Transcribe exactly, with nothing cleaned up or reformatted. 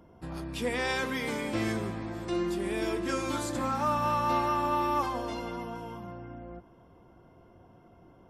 I'll carry you till you're strong.